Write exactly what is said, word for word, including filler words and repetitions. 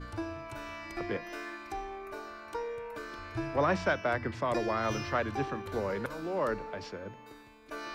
A bit. Well, I sat back and thought a while and tried a different ploy. Now, Lord, I said,